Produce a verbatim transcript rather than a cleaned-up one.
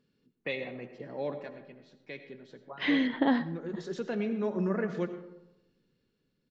pégame, que ahórcame, que no sé qué, que no sé cuánto. No, eso eso también no, no refuerza